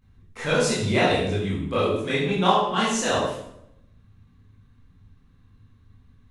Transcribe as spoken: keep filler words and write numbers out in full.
Cursed yellings of you both made me knock myself.